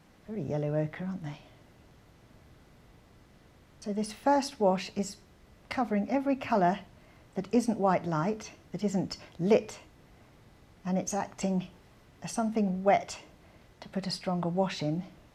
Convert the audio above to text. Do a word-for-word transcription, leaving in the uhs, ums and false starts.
Very yellow ochre, aren't they? So this first wash is covering every colour that isn't white light, that isn't lit, and it's acting as something wet to put a stronger wash in,